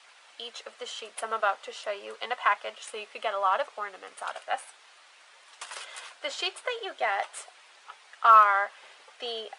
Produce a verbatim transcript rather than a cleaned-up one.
each of the sheets I'm about to show you in a package so you could get a lot of ornaments out of this. The sheets that you get are the